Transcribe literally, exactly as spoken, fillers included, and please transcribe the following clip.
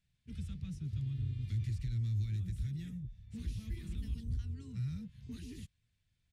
Que ça passe, ta voix de... Ben, qu'est-ce qu'elle a, ma voix? Elle était très bien. Moi, je suis un... Moi, je...